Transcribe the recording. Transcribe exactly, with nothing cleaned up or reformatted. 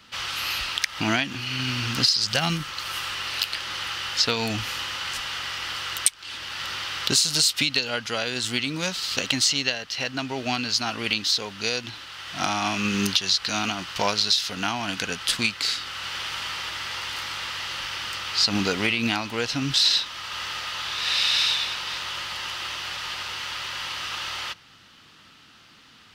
Alright, this is done. So this is the speed that our drive is reading with. I can see that head number one is not reading so good. Um, just gonna pause this for now, and I gotta tweak some of the reading algorithms.